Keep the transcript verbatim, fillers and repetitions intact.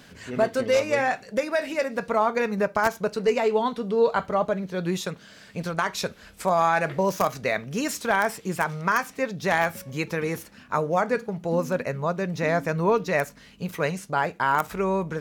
But today, uh, they were here in the program in the past, but today I want to do a proper introduction introduction for both of them. Guy Strass is a master jazz guitarist, awarded composer, and modern jazz and world jazz influenced by Afro